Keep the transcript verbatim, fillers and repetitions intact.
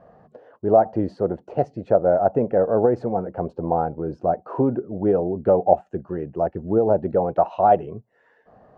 We like to sort of test each other. I think a, a recent one that comes to mind was like, could Will go off the grid? Like if Will had to go into hiding,